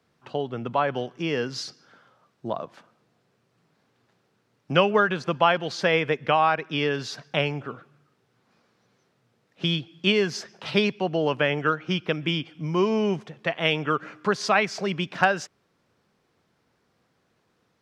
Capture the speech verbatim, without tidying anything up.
told in the Bible is love. Nowhere does the Bible say that God is anger. He is capable of anger. He can be moved to anger precisely because